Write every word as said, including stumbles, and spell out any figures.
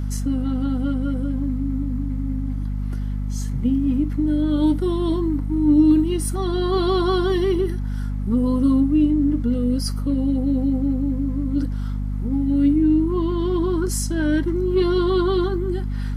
Sleep now, the moon is high, though the wind blows cold. Oh, you are sad and young,